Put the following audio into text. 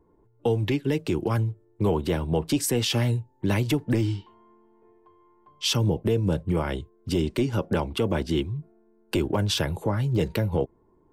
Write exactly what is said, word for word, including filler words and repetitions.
ôm riết lấy Kiều Oanh ngồi vào một chiếc xe sang lái dút đi. Sau một đêm mệt nhoài vì ký hợp đồng cho bà Diễm, Kiều Oanh sảng khoái nhìn căn hộ